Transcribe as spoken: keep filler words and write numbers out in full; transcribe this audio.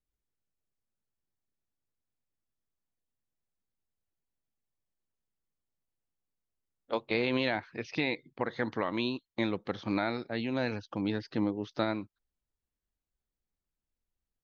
Ok, mira, es que, por ejemplo, a mí, en lo personal, hay una de las comidas que me gustan